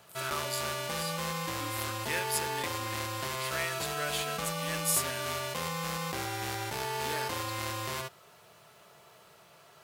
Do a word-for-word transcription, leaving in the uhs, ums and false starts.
thousands, who forgives iniquity, transgressions, and sin. Yet